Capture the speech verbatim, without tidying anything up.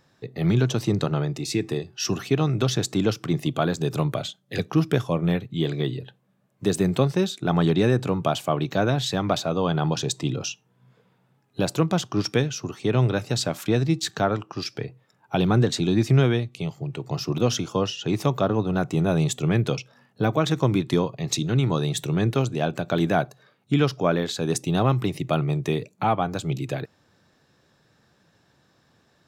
En mil ochocientos noventa y siete surgieron dos estilos principales de trompas, el Kruspe-Horner y el Geyer. Desde entonces, la mayoría de trompas fabricadas se han basado en ambos estilos. Las trompas Kruspe surgieron gracias a Friedrich Karl Kruspe, alemán del siglo diecinueve, quien junto con sus dos hijos se hizo cargo de una tienda de instrumentos, la cual se convirtió en sinónimo de instrumentos de alta calidad y los cuales se destinaban principalmente a bandas militares.